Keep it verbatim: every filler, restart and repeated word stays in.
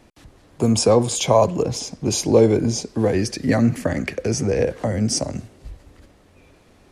Themselves childless, the Slovers raised young Frank as their own son.